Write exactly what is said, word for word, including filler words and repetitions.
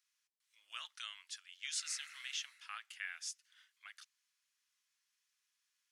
Welcome to the Useless Information Podcast. My cl-